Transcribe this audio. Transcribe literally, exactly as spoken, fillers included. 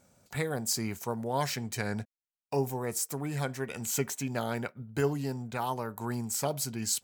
transparency from Washington over its three hundred sixty-nine billion dollars green subsidy